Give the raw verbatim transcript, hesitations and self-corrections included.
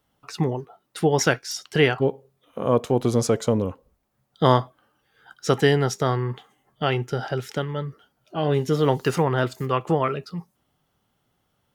mål. två sex, tre. Ja, tvåtusensexhundra. Ja, så att det är nästan, ja inte hälften, men ja, inte så långt ifrån hälften du har kvar liksom.